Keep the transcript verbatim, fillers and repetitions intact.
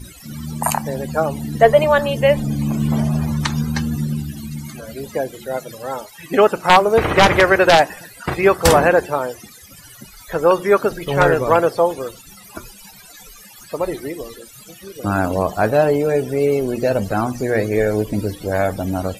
There they come. Does anyone need this? No, these guys are driving around. You know what the problem is? You got to get rid of that vehicle ahead of time. Because those vehicles be Don't trying to run it. us over. Somebody's reloading. reloading. Alright, well, I got a U A V. We got a bounty right here. We can just grab. I'm not